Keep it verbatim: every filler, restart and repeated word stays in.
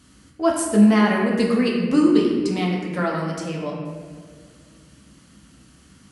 "What's the matter with the great booby?" demanded the girl on the table.